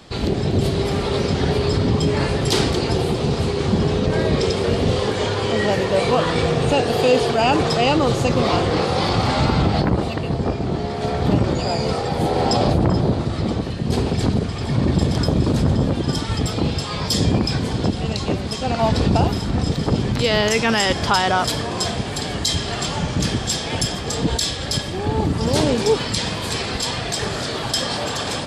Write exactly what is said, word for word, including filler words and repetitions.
What? Is that the first round, round or the second one? Second round of the track. They're going to hold the car? Yeah, they're going to tie it up. Oh boy.